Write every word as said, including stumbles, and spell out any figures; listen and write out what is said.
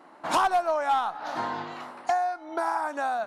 Hallelujah. Amen.